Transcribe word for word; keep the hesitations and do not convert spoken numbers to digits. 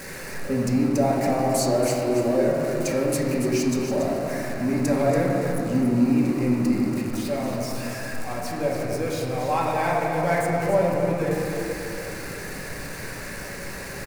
Indeed.com slash ForgeWire. Terms and conditions apply. Need to hire? You need Indeed. Jones, uh, to that position. A lot of that, we go back to the point of what they